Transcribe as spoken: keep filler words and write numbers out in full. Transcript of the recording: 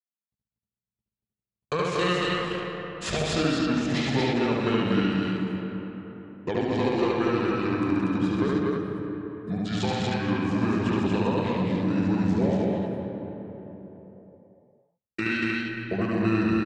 Française de franchement dans l'autre côté après de ce fait, nous disons qu'il voulait un seul personnage, il voulait voir. Et on est donné